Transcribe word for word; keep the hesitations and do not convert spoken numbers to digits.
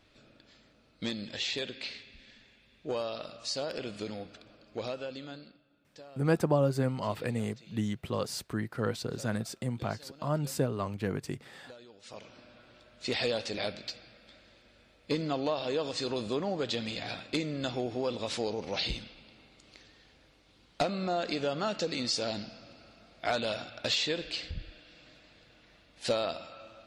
من الشرك وسائر الذنوب وهذا لمن The metabolism of N A D plus precursors and its impacts on cell longevity. في حياة العبد إن الله يغفر الذنوب جميعا إنه هو الغفور الرحيم. أما إذا مات الإنسان على الشرك ف